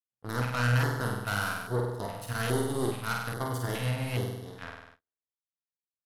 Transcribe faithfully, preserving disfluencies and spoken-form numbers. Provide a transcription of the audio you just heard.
น้ำปานะต่างๆพวกของใช้ที่พระจะต้องใช้แน่ๆนะครับ